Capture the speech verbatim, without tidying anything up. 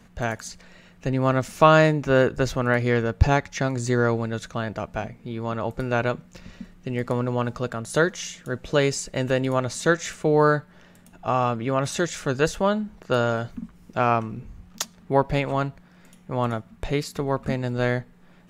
packs. Then you want to find the this one right here, the pack chunk zero Windows client.pack. You want to open that up. Then you're going to want to click on search, replace, and then you want to search for um, you want to search for this one, the um, Warpaint one. You want to paste the Warpaint in there,